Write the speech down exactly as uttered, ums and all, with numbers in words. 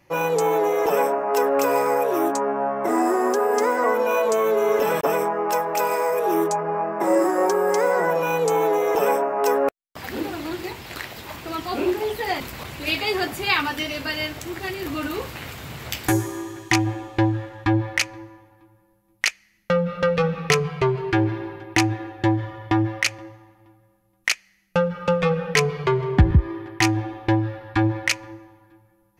এটাই হচ্ছে আমাদের এবারের কুরবানির গরু।